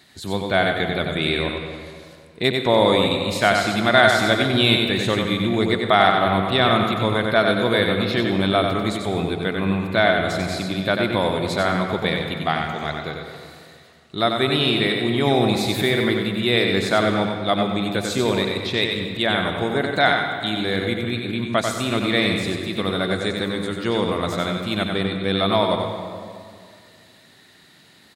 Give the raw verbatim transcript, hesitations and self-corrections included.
svoltare per davvero. E poi i Sassi di Marassi, la vignetta, i soliti due che parlano, piano antipovertà del governo, dice uno e l'altro risponde, per non urtare la sensibilità dei poveri saranno coperti i bancomat. L'Avvenire, Unioni, si ferma il D D L, sale la mobilitazione e c'è il piano povertà. Il rimpastino di Renzi, il titolo della Gazzetta del Mezzogiorno, la Salentina Bellanova